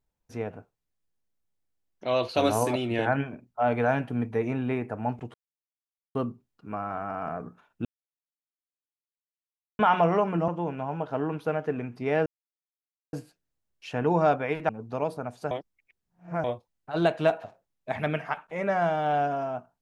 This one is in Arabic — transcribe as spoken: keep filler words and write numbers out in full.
زياده. اه فاللي الخمس هو يا سنين يعني. جدعان، اه يا جدعان انتوا متضايقين ليه؟ طب ما انتوا طب ما ما عملوا لهم الهضوء ان هم خلوا لهم سنه الامتياز، شالوها بعيد عن الدراسه نفسها. اه اه قال لك لا، احنا من حقنا